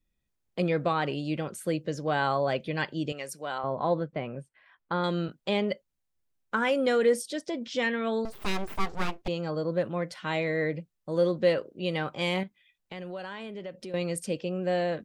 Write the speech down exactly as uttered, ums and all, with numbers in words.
in your body. You don't sleep as well, like you're not eating as well, all the things. Um, and I noticed just a general sense of like being a little bit more tired, a little bit, you know, eh. And what I ended up doing is taking the